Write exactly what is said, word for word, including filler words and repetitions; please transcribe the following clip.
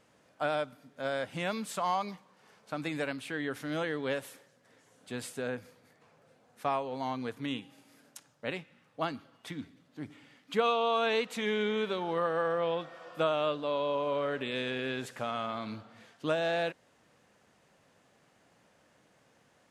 a, a hymn, song, something that I'm sure you're familiar with. Just uh, follow along with me. Ready? One, two, three. Joy to the world, the Lord is come. Let